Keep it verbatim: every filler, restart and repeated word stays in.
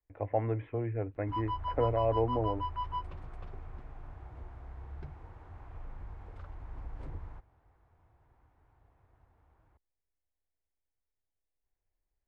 Kafamda bir soru işareti. Sanki bu kadar ağır olmamalı.